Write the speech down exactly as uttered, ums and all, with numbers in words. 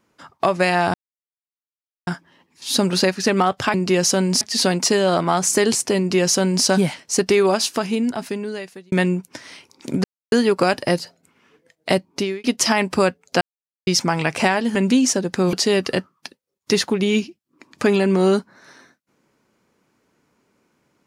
at være, som du sagde, for eksempel meget praktisk og sådan desorienteret og meget selvstændig og sådan, så, yeah. så det er jo også for hende at finde ud af, fordi man ved jo godt, at, at det er jo ikke et tegn på, at der mangler kærlighed, men viser det på til, at, at det skulle lige på en eller anden måde